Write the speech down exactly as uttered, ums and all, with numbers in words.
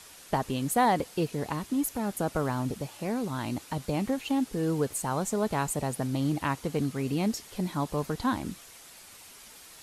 That being said, if your acne sprouts up around the hairline, a dandruff shampoo with salicylic acid as the main active ingredient can help over time.